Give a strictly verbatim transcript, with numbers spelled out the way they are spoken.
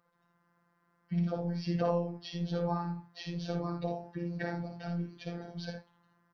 邊度會知道千水灣、淺水灣道邊間雲吞麵最好食